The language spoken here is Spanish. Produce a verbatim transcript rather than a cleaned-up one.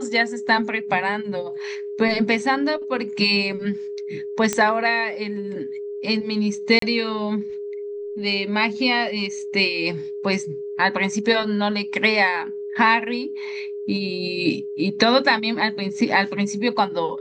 ya se están preparando. Pues empezando porque pues ahora el, el Ministerio de Magia, este, pues al principio no le crea Harry y, y todo también al principio, al principio cuando